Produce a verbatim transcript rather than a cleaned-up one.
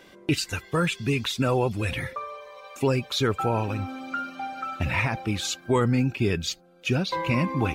It's the first big snow of winter. Flakes are falling, and happy, squirming kids just can't wait.